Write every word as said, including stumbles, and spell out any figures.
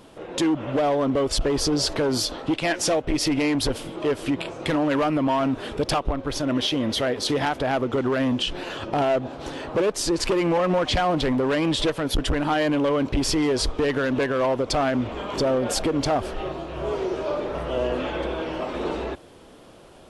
do well in both spaces, because you can't sell P C games if, if you can only run them on the top one percent of machines, right? So you have to have a good range. Uh, but it's it's getting more and more challenging. The range difference between high-end and low-end P C is bigger and bigger all the time, so it's getting tough.